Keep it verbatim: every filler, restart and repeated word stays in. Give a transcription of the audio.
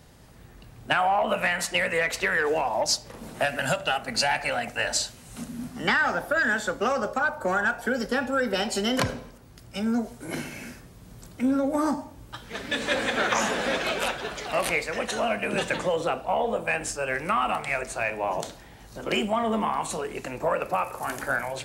Now all the vents near the exterior walls have been hooked up exactly like this. And now the furnace will blow the popcorn up through the temporary vents and into the... in the... into the wall. Okay, so what you want to do is to close up all the vents that are not on the outside walls, but leave one of them off so that you can pour the popcorn kernels